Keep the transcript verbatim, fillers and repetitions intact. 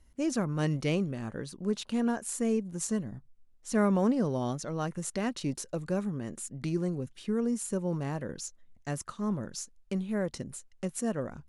These are mundane matters which cannot save the sinner. Ceremonial laws are like the statutes of governments dealing with purely civil matters, as commerce, inheritance, et cetera.